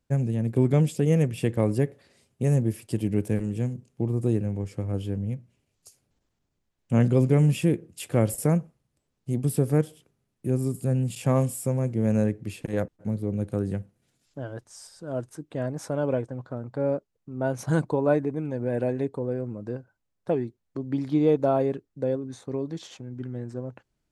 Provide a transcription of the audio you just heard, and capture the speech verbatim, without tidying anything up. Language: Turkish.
Hem de yani Gılgamış'ta yine bir şey kalacak. Yine bir fikir yürütemeyeceğim. Burada da yine boşa harcamayayım. Yani Gılgamış'ı çıkarsan iyi, bu sefer yazı yani şansıma güvenerek bir şey yapmak zorunda kalacağım. Evet, artık yani sana bıraktım kanka. Ben sana kolay dedim de bir herhalde kolay olmadı. Tabii bu bilgiye dair dayalı bir soru olduğu için şimdi bilmediğin zaman